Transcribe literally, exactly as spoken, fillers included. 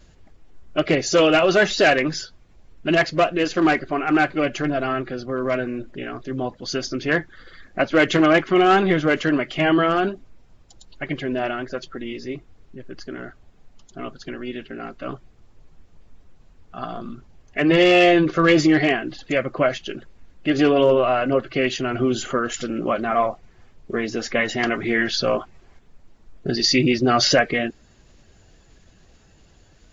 Okay, so that was our settings. The next button is for microphone. I'm not going to turn that on because we're running, you know, through multiple systems here. That's where I turn my microphone on. Here's where I turn my camera on. I can turn that on because that's pretty easy. If it's gonna, I don't know if it's gonna read it or not though. Um, and then for raising your hand, if you have a question, gives you a little uh, notification on who's first and whatnot. I'll raise this guy's hand over here. So as you see, he's now second.